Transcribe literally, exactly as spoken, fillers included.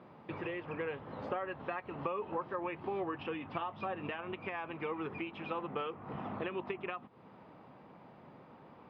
Today is we're going to start at the back of the boat, work our way forward, show you topside and down in the cabin, go over the features of the boat, and then we'll take it out.